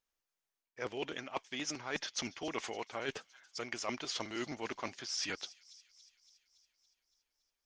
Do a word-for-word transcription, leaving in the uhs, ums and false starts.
Er wurde in Abwesenheit zum Tode verurteilt, sein gesamtes Vermögen wurde konfisziert.